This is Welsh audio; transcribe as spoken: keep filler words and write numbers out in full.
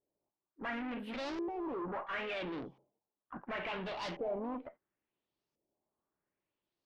Mae'n nifrenu nhw a eni, ac mae ganddo adenydd